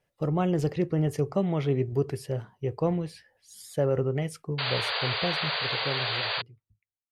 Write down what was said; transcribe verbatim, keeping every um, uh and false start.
Формальне закріплення цілком може відбутися якомусь Сєвєродонецьку без помпезних протокольних заходів.